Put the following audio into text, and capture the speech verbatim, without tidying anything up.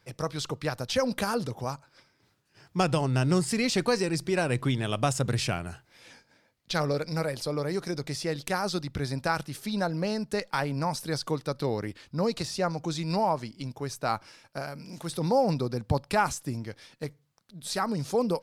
è proprio scoppiata. C'è un caldo qua. Madonna, non si riesce quasi a respirare qui nella bassa bresciana. Ciao Lorenzo, allora io credo che sia il caso di presentarti finalmente ai nostri ascoltatori. Noi che siamo così nuovi in, questa, uh, in questo mondo del podcasting e siamo in fondo